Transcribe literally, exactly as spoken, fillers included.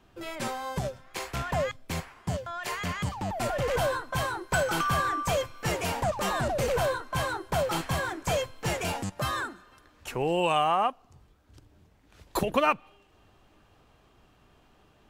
今日はここだ。